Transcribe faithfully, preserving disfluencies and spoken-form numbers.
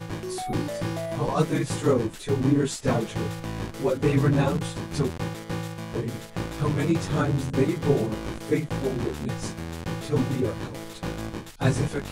Sweet, how others strove to wear stouter what they renounced to brave, how many times they bore faithful witness till we are helped, as if a